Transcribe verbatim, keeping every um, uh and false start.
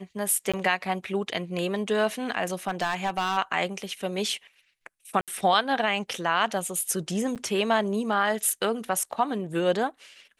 Kenntnis dem gar kein Blut entnehmen dürfen. Also von daher war eigentlich für mich von vornherein klar, dass es zu diesem Thema niemals irgendwas kommen würde.